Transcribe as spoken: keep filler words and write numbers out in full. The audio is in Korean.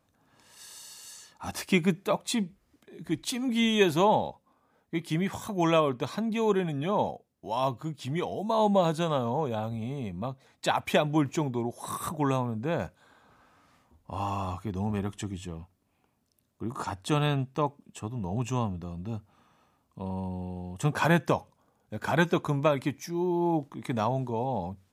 아, 특히 그 떡집 그 찜기에서 김이 확 올라올 때 한겨울에는요. 와, 그 김이 어마어마하잖아요. 양이 막 앞이 안 보일 정도로 확 올라오는데 아, 그게 너무 매력적이죠. 그리고 갓 쪄낸 떡 저도 너무 좋아합니다. 근데 어, 전 가래떡, 가래떡 금방 이렇게 쭉 이렇게 나온 거